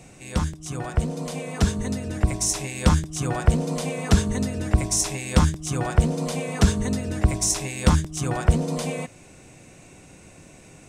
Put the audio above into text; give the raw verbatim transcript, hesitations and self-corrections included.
Yo, I inhale and then I exhale. Yo, I inhale and then I exhale. Yo, I inhale and then I exhale. Yo, I inhale.